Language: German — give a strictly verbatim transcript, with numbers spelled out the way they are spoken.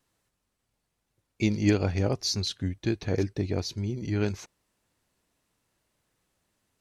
In ihrer Herzensgüte teilte Jasmin ihren